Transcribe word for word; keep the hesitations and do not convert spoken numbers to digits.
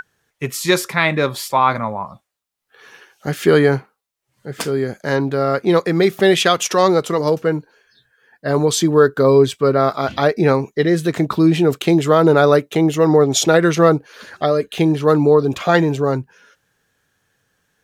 It's just kind of slogging along. I feel you. I feel you. And, uh, you know, it may finish out strong. That's what I'm hoping. And we'll see where it goes. But, uh, I, I, you know, it is the conclusion of King's Run, and I like King's Run more than Snyder's Run. I like King's Run more than Tynan's Run.